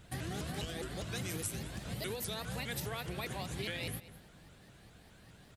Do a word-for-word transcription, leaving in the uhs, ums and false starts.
What venue is it? It was uh, Planets Rock and White House.